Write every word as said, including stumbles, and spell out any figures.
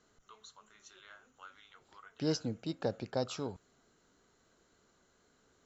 песню пика пикачу